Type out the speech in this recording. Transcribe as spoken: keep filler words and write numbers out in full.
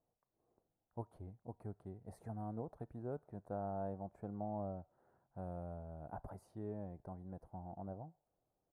Ok, ok, ok. Est-ce qu'il y en a un autre épisode que tu as éventuellement euh, euh, apprécié et que tu as envie de mettre en, en avant?